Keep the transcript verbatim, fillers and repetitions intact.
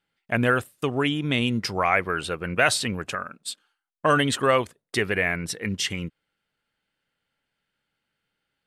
And there are three main drivers of investing returns: earnings growth, dividends, and change.